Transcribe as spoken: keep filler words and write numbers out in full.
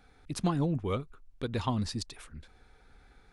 It's my old work, but the harness is different.